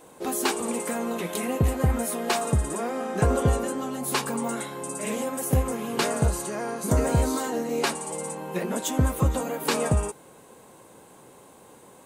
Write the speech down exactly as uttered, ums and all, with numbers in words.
Pasa publicando que quiere tenerme a su lado, dándole, dándole en su cama. Ella me está imaginando, no me llama de día, de noche una fotografía.